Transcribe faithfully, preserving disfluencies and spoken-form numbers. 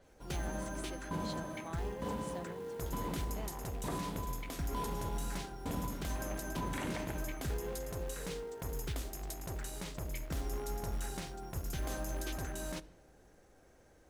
He asks if we shall find someone to carry it back.